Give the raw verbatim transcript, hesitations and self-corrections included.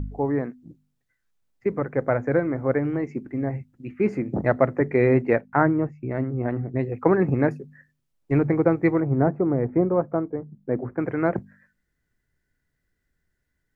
poco bien. Sí, porque para ser el mejor en una disciplina es difícil. Y aparte que es llevar años y años y años en ella. Es como en el gimnasio. Yo no tengo tanto tiempo en el gimnasio, me defiendo bastante, me gusta entrenar,